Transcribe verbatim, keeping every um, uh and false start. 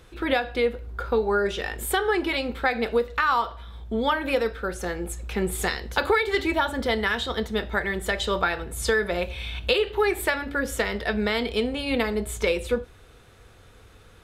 Reproductive coercion. Someone getting pregnant without one or the other person's consent. According to the two thousand ten National Intimate Partner and Sexual Violence Survey, eight point seven percent of men in the United States